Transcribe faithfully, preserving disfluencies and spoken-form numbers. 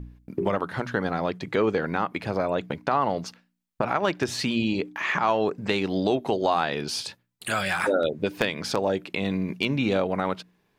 whatever country I'm in, I like to go there, not because I like McDonald's, but I like to see how they localized oh, yeah. the, the thing. So like in India, when I went to